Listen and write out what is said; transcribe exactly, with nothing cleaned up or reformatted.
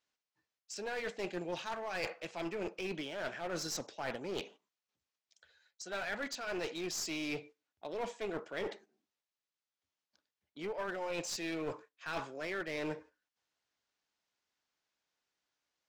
So now you're thinking, well, how do I, if I'm doing A B M, how does this apply to me? So now every time that you see a little fingerprint, you are going to have layered in